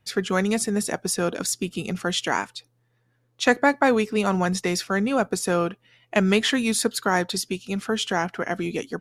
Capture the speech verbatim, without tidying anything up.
for joining us in this episode of Speaking in First Draft. Check back bi-weekly on Wednesdays for a new episode, and make sure you subscribe to Speaking in First Draft wherever you get your